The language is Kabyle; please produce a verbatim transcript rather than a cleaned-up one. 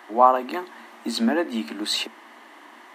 War-agi, yezmer ad yeklu s kra.